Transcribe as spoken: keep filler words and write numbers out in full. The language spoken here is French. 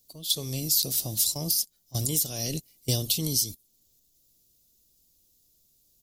Consommé sauf en France, en Israël et en Tunisie.